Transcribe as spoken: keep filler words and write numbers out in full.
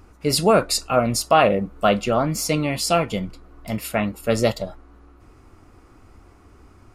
His works are inspired by John Singer Sargent and Frank Frazetta.